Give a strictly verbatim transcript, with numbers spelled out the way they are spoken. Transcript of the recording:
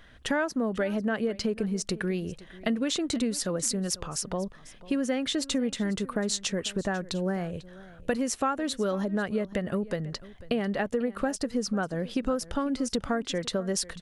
Charles Mowbray had not yet taken his degree, and wishing to do so as soon as possible, he was anxious to return to Christ Church without delay. But his father's will had not yet been opened, and, at the request of his mother, he postponed his departure till this could